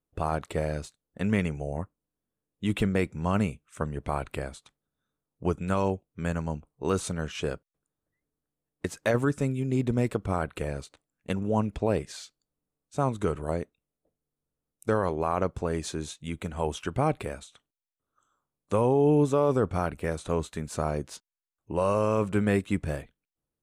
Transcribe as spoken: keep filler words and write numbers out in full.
podcast, and many more, you can make money from your podcast with no minimum listenership. It's everything you need to make a podcast in one place. Sounds good, right? There are a lot of places you can host your podcast. Those other podcast hosting sites love to make you pay.